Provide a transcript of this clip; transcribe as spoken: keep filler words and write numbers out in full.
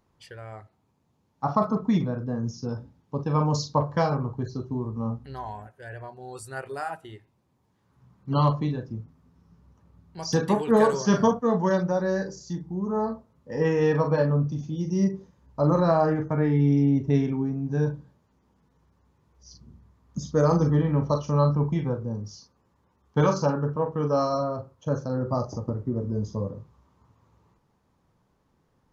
Ce l'ha. Ha fatto qui Verdance. Potevamo spaccarlo questo turno. No, eravamo snarlati. No, fidati. Ma se proprio, se proprio vuoi andare sicuro e vabbè non ti fidi, allora io farei Tailwind, sperando che lui non faccia un altro Quiver Dance. Però sarebbe proprio da... cioè sarebbe pazza per Quiver Dance ora.